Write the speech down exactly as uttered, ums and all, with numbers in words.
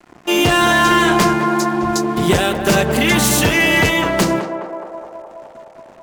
Я, я так решил.